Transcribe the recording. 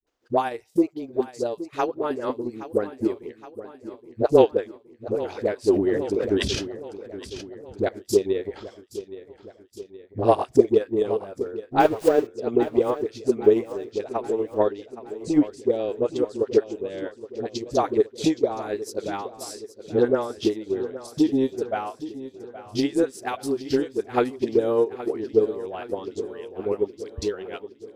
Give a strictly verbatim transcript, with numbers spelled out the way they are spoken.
by thinking themselves, how am I not moving run through here? That's the whole thing. That's so weird. It's like, yeah, yeah, oh, it's gonna get, you know, I have a friend, I'm gonna be honest, she's amazing. She had a housewarming party two weeks ago, a bunch of us were there, and she was talking to two guys about, they're not dating, two dudes about Jesus, absolute truth, and how you can know what you're building your life on is real. And one of them was like tearing up.